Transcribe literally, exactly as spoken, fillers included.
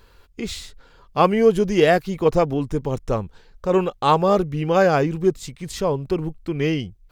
ইস, আমিও যদি একই কথা বলতে পারতাম, কারণ আমার বীমায় আয়ুর্বেদ চিকিৎসা অন্তর্ভুক্ত নেই।